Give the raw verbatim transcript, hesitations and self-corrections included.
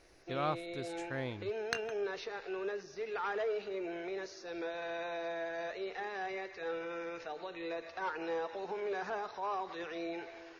Get off this train. نشأ ننزل عليهم من السماء آية فظلت أعناقهم لها خاضعين